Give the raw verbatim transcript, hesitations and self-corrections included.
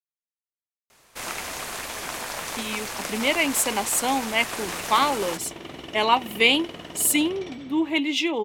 Que a primeira encenação, né, com falas, ela vem sim do religioso.